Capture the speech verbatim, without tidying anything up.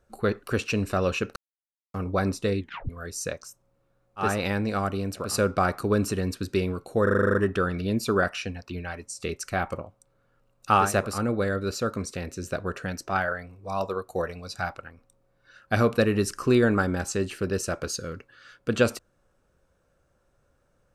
Christian Fellowship on Wednesday, January sixth. I and the audience episode by coincidence was being recorded during the insurrection at the United States Capitol. I was unaware of the circumstances that were transpiring while the recording was happening. I hope that it is clear in my message for this episode, but just